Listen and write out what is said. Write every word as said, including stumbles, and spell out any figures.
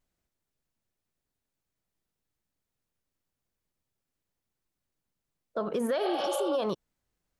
طب ازاي نقيس يعني؟